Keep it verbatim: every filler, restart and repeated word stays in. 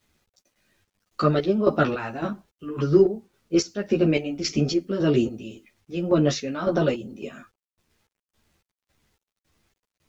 Com a llengua parlada, l'urdú és pràcticament indistingible de l'hindi, llengua nacional de l'Índia.